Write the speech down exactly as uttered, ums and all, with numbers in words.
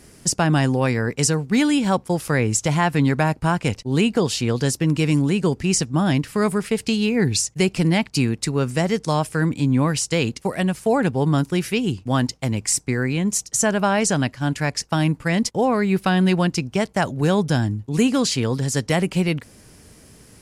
by my lawyer is a really helpful phrase to have in your back pocket. Legal Shield has been giving legal peace of mind for over fifty years. They connect you to a vetted law firm in your state for an affordable monthly fee. Want an experienced set of eyes on a contract's fine print, or you finally want to get that will done? Legal Shield has a dedicated